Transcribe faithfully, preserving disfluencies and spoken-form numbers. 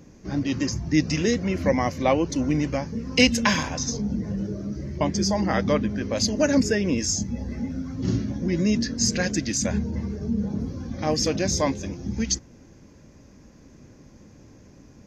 And they, they, they delayed me from Aflao to Winneba eight hours until somehow I got the paper. So what I'm saying is, we need strategy, sir. I'll suggest something, which